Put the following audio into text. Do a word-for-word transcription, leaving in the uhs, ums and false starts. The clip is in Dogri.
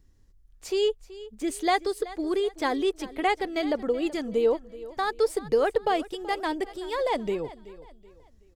छी, जिसलै तुस पूरी चाल्ली चिक्कड़ै कन्नै लबड़ोई जंदे ओ तां तुस डर्ट बाइकिंग दा नंद कि'यां लैंदे ओ?